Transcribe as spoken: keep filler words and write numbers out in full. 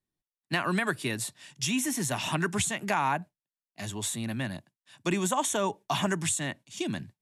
Now, remember, kids, Jesus is one hundred percent God, as we'll see in a minute, but he was also one hundred percent human.